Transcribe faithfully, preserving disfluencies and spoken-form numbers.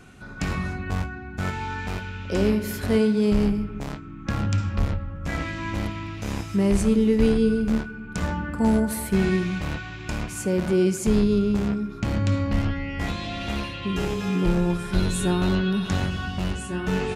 effrayé. Mais il lui confie ses désirs. Le mot résonne.